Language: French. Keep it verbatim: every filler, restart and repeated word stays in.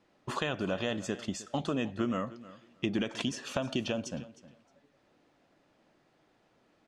Frère de la réalisatrice Antoinette Böhmer et de l'actrice Famke Janssen.